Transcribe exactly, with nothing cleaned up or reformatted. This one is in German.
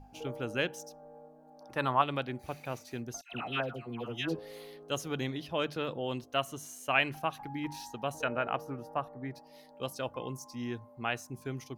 Stümpfler selbst, der normal immer den Podcast hier ein bisschen anleitet und moderiert. Das übernehme ich heute und das ist sein Fachgebiet. Sebastian, dein absolutes Fachgebiet. Du hast ja auch bei uns die meisten Filmstrukturen